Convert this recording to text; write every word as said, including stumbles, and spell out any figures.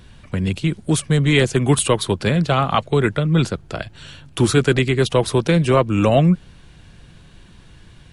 महीने की, उसमें भी ऐसे गुड स्टॉक्स होते हैं जहां आपको रिटर्न मिल सकता है। दूसरे तरीके के स्टॉक्स होते हैं जो आप लॉन्ग